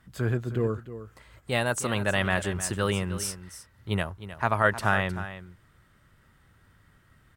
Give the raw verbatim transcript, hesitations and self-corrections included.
to hit the to door. Hit the door. Yeah, and that's yeah, something that's that, I imagine that I imagine civilians, civilians, you know, you know, have a hard, have time, a hard time